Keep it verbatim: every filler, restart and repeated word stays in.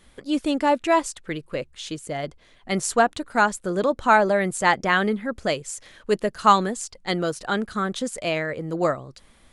"You think I've dressed pretty quick," she said, and swept across the little parlor and sat down in her place with the calmest and most unconscious air in the world.